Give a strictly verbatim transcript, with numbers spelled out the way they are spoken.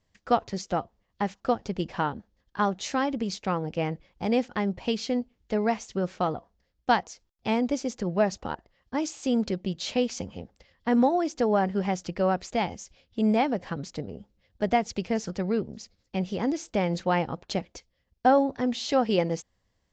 I've got to stop. I've got to be calm. I'll try to be strong again, and if I'm patient, the rest will follow. But, and this is the worst part, I seem to be chasing him. I'm always the one who has to go upstairs. He never comes to me. But that's because of the rooms, and he understands why I object. Oh, I'm sure he understands.